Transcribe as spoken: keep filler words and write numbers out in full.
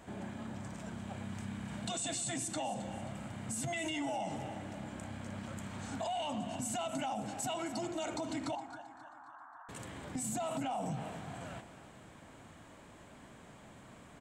To się wszystko zmieniło. On zabrał cały głód narkotykowy. Zabrał